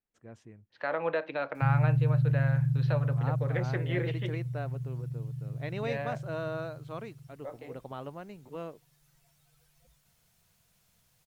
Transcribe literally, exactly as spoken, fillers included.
Gasin. Sekarang udah tinggal kenangan sih Mas, udah susah, udah punya keluarga Apa-apa, ya sendiri. jadi cerita, betul betul betul. Anyway Mas, Ya. eee, sorry, aduh ke Oke. udah kemalaman nih, gua